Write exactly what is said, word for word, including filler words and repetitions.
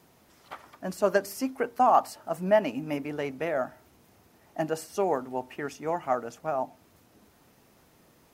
and so that secret thoughts of many may be laid bare, and a sword will pierce your heart as well.